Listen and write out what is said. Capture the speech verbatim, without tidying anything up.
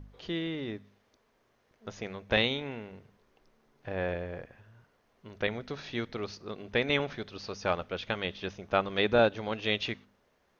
que, assim, não tem, é, não tem muito filtro, não tem nenhum filtro social, né, praticamente. De, assim, tá no meio da, de um monte de gente